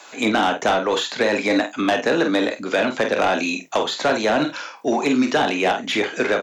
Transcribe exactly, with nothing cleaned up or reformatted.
Ingħata l-Australian Medal mill-Gvern Federali Awstraljan u l-midalja ġie